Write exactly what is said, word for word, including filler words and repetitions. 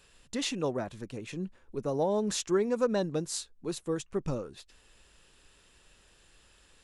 Additional ratification, with a long string of amendments, was first proposed.